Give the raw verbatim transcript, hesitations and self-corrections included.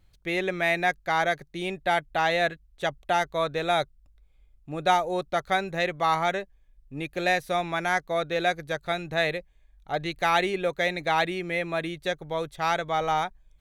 स्पेलमैनक कारक तीनटा टायर चपटा कऽ देलक, मुदा ओ तखन धरि बाहर निकलय सँ मना कऽ देलक जखन धरि अधिकारीलोकनि गाड़ीमे मरीचक बौछारवला